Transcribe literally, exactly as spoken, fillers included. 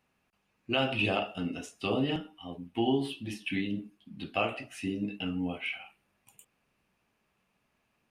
Latvia and Estonia are both between the Baltic Sea and Russia.